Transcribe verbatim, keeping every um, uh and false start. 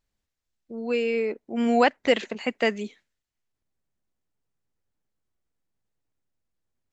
و... وموتر في الحتة دي.